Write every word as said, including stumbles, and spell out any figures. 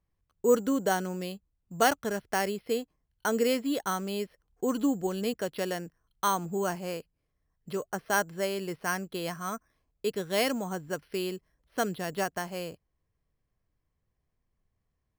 اردو دانوں میں برق رفتاری سے انگریزی آمیز اردو بولنے کا چلن عام ہوا ہے جو اساتذۂ لسان کے یہاں ایک غیر مہذب فعل سمجھا جاتا ہے۔